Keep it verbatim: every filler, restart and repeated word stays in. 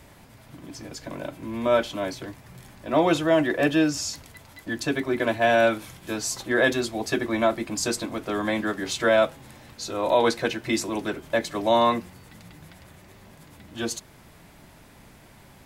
You can see that's coming out much nicer. And always around your edges, you're typically going to have just, your edges will typically not be consistent with the remainder of your strap, so always cut your piece a little bit extra long. Just